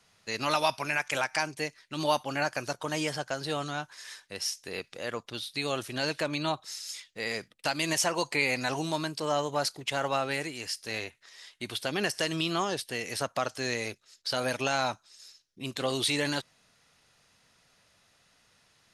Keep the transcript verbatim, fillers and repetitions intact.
de no la voy a poner a que la cante, no me voy a poner a cantar con ella esa canción, ¿verdad? Este, pero pues digo, al final del camino, eh, también es algo que en algún momento dado va a escuchar, va a ver, y este, y pues también está en mí, ¿no? Este, esa parte de saberla introducir en